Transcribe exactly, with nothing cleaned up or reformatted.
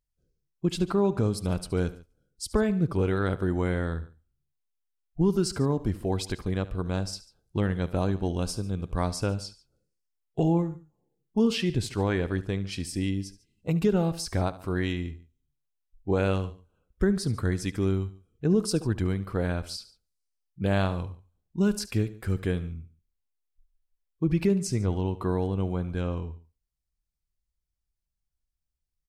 which the girl goes nuts with, spraying the glitter everywhere. Will this girl be forced to clean up her mess, learning a valuable lesson in the process? Or will she destroy everything she sees and get off scot-free? Well, bring some crazy glue. It looks like we're doing crafts. Now, let's get cooking. We begin seeing a little girl in a window.